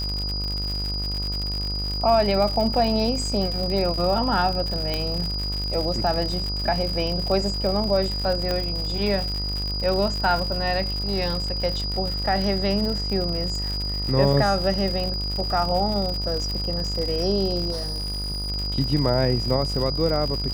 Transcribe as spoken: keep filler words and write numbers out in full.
Olha, eu acompanhei sim, viu? Eu amava também. Eu gostava de ficar revendo coisas que eu não gosto de fazer hoje em dia. Eu gostava quando eu era criança, que é tipo ficar revendo filmes. Eu Nossa, ficava revendo Pocahontas, Pequena Sereia. que demais. Nossa, eu adorava